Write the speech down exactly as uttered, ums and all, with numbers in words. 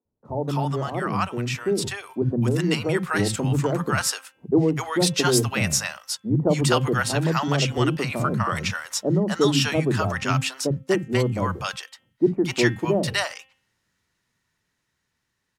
Call them, Call on, them your on your auto insurance, too, with the, with the Name Your Price tool from Progressive. It works, it works just the way it sounds. You tell, you tell Progressive how much you want to pay for car insurance, and they'll, and they'll show you coverage options that fit your budget. Get your, Get your quote today. today.